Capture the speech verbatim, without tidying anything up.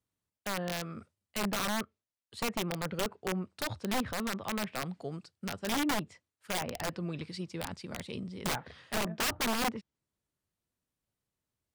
Um, en dan zet hij hem onder druk om toch te liegen, want anders dan komt Nathalie niet vrij uit de moeilijke situatie waar ze in zit. Ja. En op dat moment is